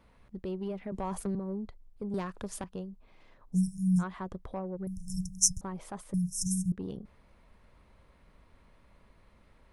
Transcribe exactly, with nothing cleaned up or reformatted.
The baby at her bosom moaned in the act of sucking. Not had the poor woman supply sustenance being.